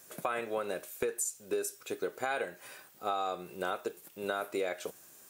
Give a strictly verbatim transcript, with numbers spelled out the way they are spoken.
find one that fits this particular pattern, um, not the not the actual